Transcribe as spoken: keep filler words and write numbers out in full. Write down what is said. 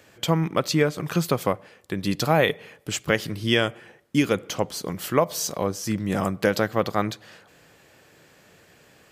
Tom, Matthias und Christopher, denn die drei besprechen hier ihre Tops und Flops aus sieben Jahren Delta Quadrant.